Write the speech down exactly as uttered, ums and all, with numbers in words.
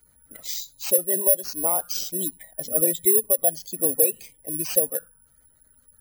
So then let us not sleep as others do, but let us keep awake and be sober.